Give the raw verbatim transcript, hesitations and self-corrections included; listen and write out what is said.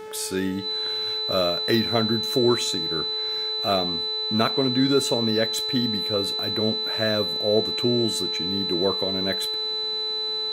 C uh, eight hundred four-seater. Um, not going to do this on the X P because I don't have all the tools that you need to work on an X P.